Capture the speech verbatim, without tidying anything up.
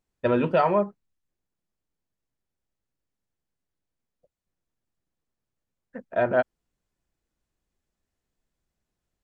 يا مزوق يا عمر. انا